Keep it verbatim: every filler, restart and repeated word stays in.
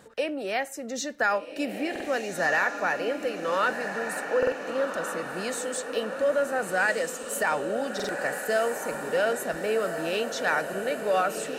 M S Digital, que virtualizará quarenta e nove dos oitenta serviços em todas as áreas: saúde, educação, segurança, meio ambiente, agronegócio